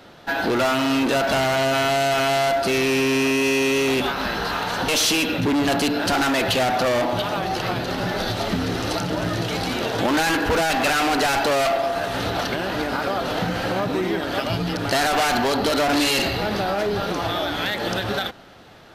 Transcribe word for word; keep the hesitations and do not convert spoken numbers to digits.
কুলং যতাতি দেশিক পুণ্যতীর্থ নামে খ্যাত উনানপুরা গ্রামজাত তেরোবাদ বৌদ্ধ ধর্মের